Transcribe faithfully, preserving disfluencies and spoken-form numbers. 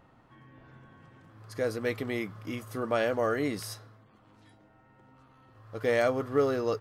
These guys are making me eat through my M R Es. Okay, I would really look.